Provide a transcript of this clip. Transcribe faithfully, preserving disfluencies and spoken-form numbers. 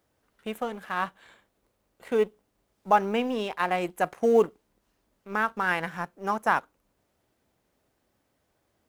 พี่เฟิร์นคะ คือบอลไม่มีอะไรจะพูดมากมายนะคะ นอกจาก